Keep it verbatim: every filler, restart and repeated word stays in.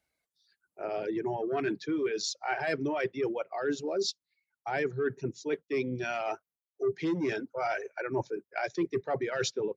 uh, you know, a one and two is, I have no idea what ours was. I've heard conflicting uh, opinion. I, I don't know if it, I think they probably are still